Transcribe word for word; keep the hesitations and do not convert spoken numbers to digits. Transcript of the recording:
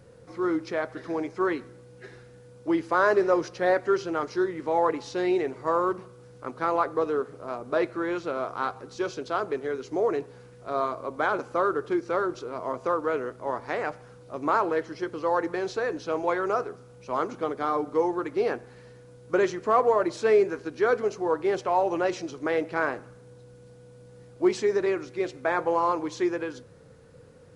through chapter twenty-three. We find in those chapters, and I'm sure you've already seen and heard, I'm kind of like Brother uh, Baker is, uh, I, it's just since I've been here this morning, uh, about a third or two-thirds, uh, or a third rather, or a half of my lectureship has already been said in some way or another. So I'm just going to kind of go over it again. But as you've probably already seen, that the judgments were against all the nations of mankind. We see that it was against Babylon. We see that it is